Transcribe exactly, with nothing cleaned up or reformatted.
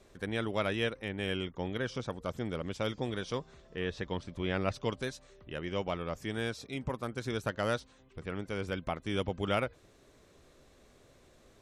que tenía lugar ayer en el Congreso, esa votación de la mesa del Congreso, eh, se constituían las Cortes y ha habido valoraciones importantes y destacadas, especialmente desde el Partido Popular,